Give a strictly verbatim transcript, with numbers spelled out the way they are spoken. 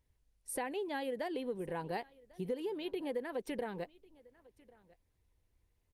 சனி ஞாயிறு தான் லீவு விடுறாங்க, இதுலயே மீட்டிங் எதுனா வச்சிடுறாங்க.